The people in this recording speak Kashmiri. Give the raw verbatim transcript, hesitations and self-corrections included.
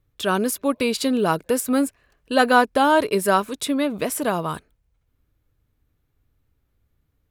ٹرانسپورٹیشن لاگتس منٛز لگاتار اضافہٕ چھ مےٚ ویسراوان۔